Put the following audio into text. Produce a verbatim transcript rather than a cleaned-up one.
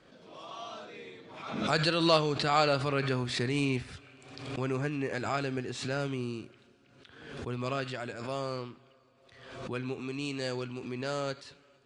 عجل الله تعالى فرجه الشريف، ونهنئ العالم الإسلامي والمراجع العظام والمؤمنين والمؤمنات